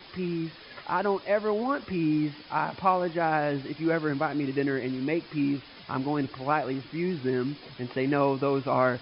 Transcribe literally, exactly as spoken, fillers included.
peas. I don't ever want peas. I apologize if you ever invite me to dinner and you make peas. I'm going to politely refuse them and say, no, those are